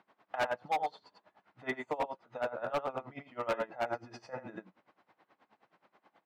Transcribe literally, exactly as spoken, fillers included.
At most, they thought that another meteorite has descended.